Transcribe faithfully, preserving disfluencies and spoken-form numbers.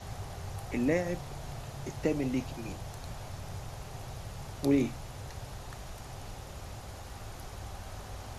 اللاعب الثامن ليك مين وليه؟